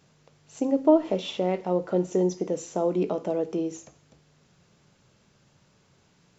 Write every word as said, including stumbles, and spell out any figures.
Singapore has shared our concerns with the Saudi authorities